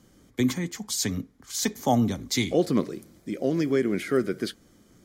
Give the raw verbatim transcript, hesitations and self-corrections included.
並且促成釋放人質。Ultimately, the only way to ensure that this